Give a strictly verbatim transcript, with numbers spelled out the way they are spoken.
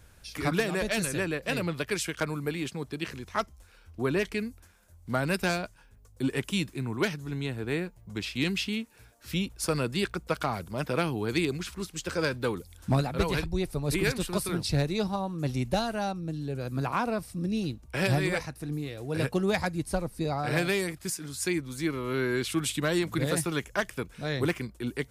لا لا انا لا لا انا ما نذكرش في قانون الماليه شنو التاريخ اللي تحط، ولكن معناتها الاكيد انه الواحد بالمية هذا باش يمشي في صناديق التقاعد، معناتها راهو هذه مش فلوس باش تاخذها الدوله. ما العباد يحبوا يفهموا واش تقص من شهريهم، من الاداره، من العرف، منين هذا واحد في المية ولا كل واحد يتصرف في هذا؟ تسال السيد وزير الشؤون الاجتماعيه يمكن يفسر لك اكثر، ولكن